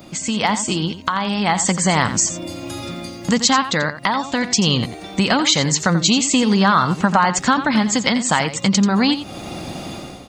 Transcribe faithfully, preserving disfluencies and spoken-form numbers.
C S E, I A S exams. The chapter, L thirteen, The Oceans from G C Liang provides comprehensive insights into marine